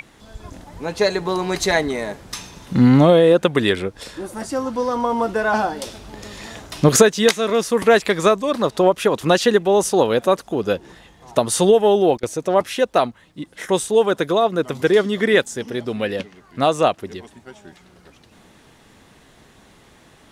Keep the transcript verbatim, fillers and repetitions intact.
Вначале было мычание. Ну, это ближе. Но сначала была мама дорогая. Ну, кстати, если рассуждать как Задорнов, то вообще вот вначале было слово. Это откуда? Там слово логос. Это вообще там, что слово это главное, это в Древней Греции придумали, на Западе.